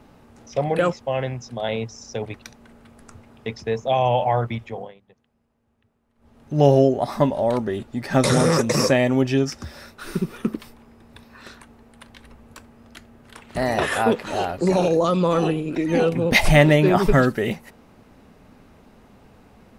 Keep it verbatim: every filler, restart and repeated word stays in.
Somebody Go. spawn in some ice so we can fix this. Oh, Arby joined. Lol, I'm Arby. You guys want some sandwiches? eh, okay, okay. Lol, I'm Arby. Panning Arby.